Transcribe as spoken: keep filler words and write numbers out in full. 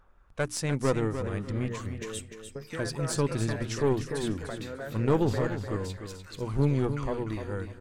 That same brother of mine, Dmitri, has insulted his betrothed too, a noble-hearted girl, of whom you have probably heard.